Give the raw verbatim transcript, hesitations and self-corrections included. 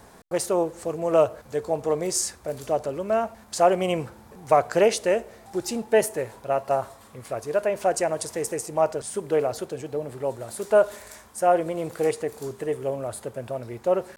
Este o formulă de compromis pentru toată lumea. Salariul minim va crește puțin peste rata inflației. Rata inflației anul acesta este estimată sub doi la sută, în jur de unu virgulă opt la sută. Salariul minim crește cu trei virgulă unu la sută pentru anul viitor.